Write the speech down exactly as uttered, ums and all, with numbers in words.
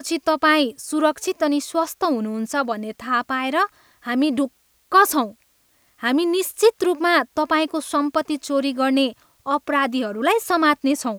पछि तपाईँ सुरक्षित अनि स्वस्थ हुनुहुन्छ भन्ने थाहा पाएर हामी ढुक्क छौँ। हामी निश्चित रूपमा तपाईँको सम्पत्ति चोरी गर्ने अपराधीहरूलाई समात्नेछौँ।